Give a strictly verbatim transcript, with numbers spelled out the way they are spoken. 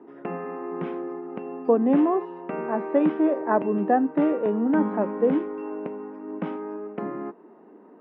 Ponemos aceite abundante en una sartén.